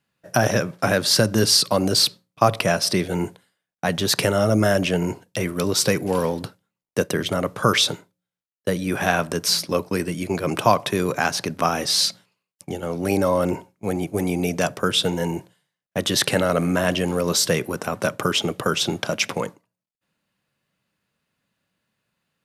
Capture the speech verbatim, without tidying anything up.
I have I have said this on this podcast even. I just cannot imagine a real estate world that there's not a person that you have that's locally that you can come talk to, ask advice, you know, lean on when you when you need that person. And I just cannot imagine real estate without that person-to-person touch point.